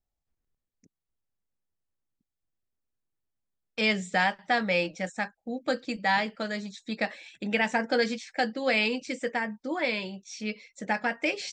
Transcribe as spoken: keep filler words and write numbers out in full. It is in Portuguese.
Exatamente, essa culpa que dá quando a gente fica engraçado quando a gente fica doente, você tá doente, você tá com atestado